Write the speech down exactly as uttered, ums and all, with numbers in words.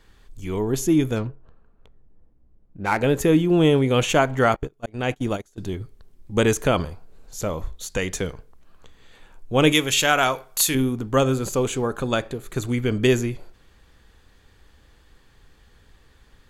You'll receive them. Not going to tell you when. We're going to shock drop it like Nike likes to do. But it's coming. So stay tuned. Want to give a shout out to the Brothers in Social Work Collective because we've been busy.